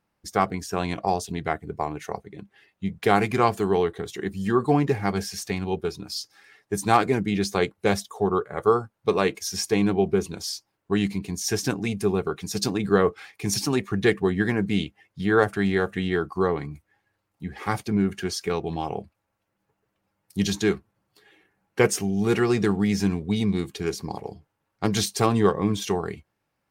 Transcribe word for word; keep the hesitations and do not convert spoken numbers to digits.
stopping, selling it, all of a sudden be back at the bottom of the trough again. You got to get off the roller coaster. If you're going to have a sustainable business, it's not going to be just like best quarter ever, but like sustainable business where you can consistently deliver, consistently grow, consistently predict where you're going to be year after year after year growing. You have to move to a scalable model. You just do. That's literally the reason we moved to this model. I'm just telling you our own story.